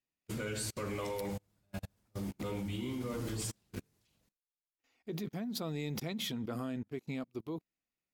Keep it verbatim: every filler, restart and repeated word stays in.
there's for no uh, non-being, or just... It depends on the intention behind picking up the book.